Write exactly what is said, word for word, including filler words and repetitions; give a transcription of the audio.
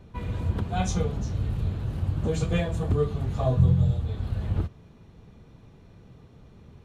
Nacho, there's a band from Brooklyn called The Landing.